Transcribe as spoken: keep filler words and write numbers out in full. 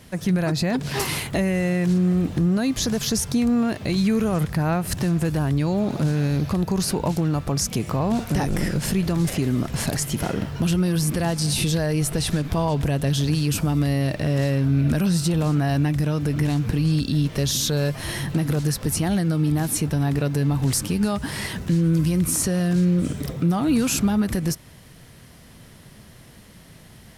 W takim razie. No i przede wszystkim jurorka w tym wydaniu konkursu ogólnopolskiego tak. Freedom Film Festival. Możemy już zdradzić, że jesteśmy po obradach jury, już mamy rozdzielone nagrody Grand Prix i też nagrody specjalne, nominacje do Nagrody Machulskiego, więc no już mamy te dyskusje.